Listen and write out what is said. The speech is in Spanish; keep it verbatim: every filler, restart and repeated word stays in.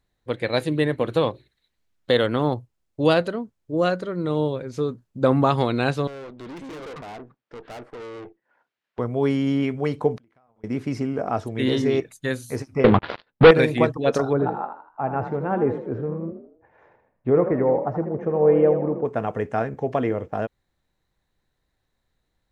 porque Racing viene por todo, pero no, cuatro, cuatro no, eso da un bajonazo Sí, durísimo. total, total, fue, fue muy, muy complicado, muy difícil asumir Sí, ese, es que es ese tema. Bueno, y en recibir cuanto pues cuatro goles. a, a nacionales, es un- yo creo que yo hace mucho no veía un grupo tan apretado en Copa Libertadores.